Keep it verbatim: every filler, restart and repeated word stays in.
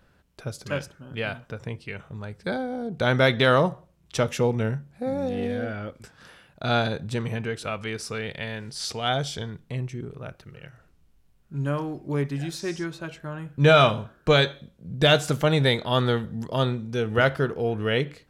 Testament. Testament. Yeah, yeah. Thank you. I'm like, ah, Dimebag Darrell, Chuck Schuldiner. Hey. Yeah. Uh, Jimi Hendrix, obviously, and Slash and Andrew Latimer. No, wait, did yes. you say Joe Satriani? No, but that's the funny thing. On the on the record Old Rake,